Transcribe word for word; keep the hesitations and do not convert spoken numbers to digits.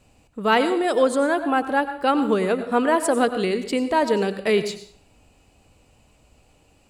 वायुमे ओजोनक मात्रा कम होयब हमरा सभक लेल चिन्ताजनक अछि।